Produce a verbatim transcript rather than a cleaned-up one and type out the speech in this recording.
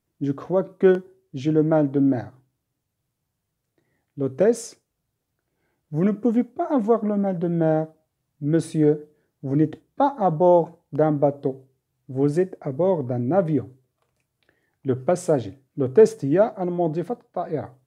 Je crois que j'ai le mal de mer. L'hôtesse. Vous ne pouvez pas avoir le mal de mer, monsieur. Vous n'êtes pas à bord d'un bateau. Vous êtes à bord d'un avion. Le passager. L'hôtesse هي المضيفة الطائرة.